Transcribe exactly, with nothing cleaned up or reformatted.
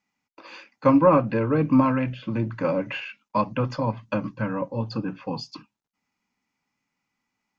Conrad the Red married Liutgard, a daughter of Emperor Otto the First.